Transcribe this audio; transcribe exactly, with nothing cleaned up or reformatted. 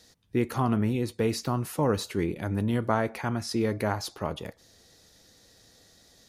The economy is based on forestry and the nearby Camisea gas project.